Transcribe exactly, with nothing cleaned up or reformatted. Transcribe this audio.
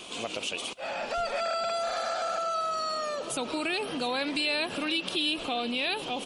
warto przejść. Są kury, gołębie, króliki, konie, owce.